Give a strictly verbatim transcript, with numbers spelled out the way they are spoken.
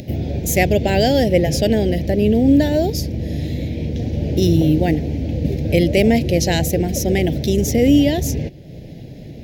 Se ha propagado desde la zona donde están inundados y bueno, el tema es que ya hace más o menos quince días